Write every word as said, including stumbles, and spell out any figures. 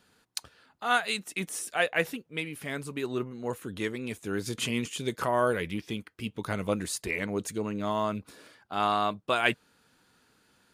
Uh, it's, it's, I, I think maybe fans will be a little bit more forgiving if there is a change to the card. I do think people kind of understand what's going on. Uh, but I,